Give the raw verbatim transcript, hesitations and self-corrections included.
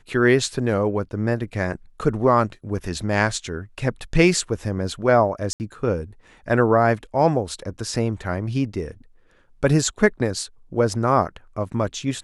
curious to know what the mendicant could want with his master, kept pace with him as well as he could, and arrived almost at the same time he did. But his quickness was not of much use